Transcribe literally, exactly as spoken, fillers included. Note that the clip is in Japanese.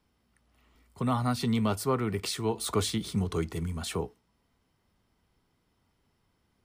この話にまつわる歴史を少し紐解いてみましょう。